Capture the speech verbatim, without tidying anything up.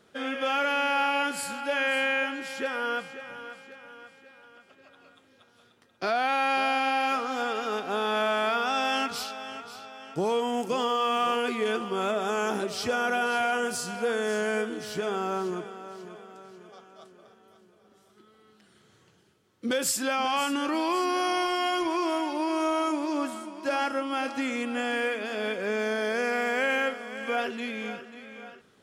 برست امشب عرش قوقای محشر است امشب مثل آن روز در مدینه ولی